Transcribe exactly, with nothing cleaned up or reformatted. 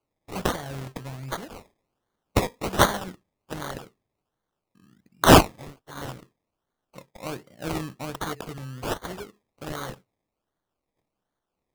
hikayeydi bence. Hem e, ölüm ortaya konulmuştur.